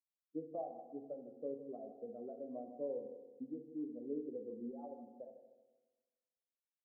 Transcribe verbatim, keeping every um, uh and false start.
Your father just started to socialize at eleven months old. You just needed a little bit of a reality check.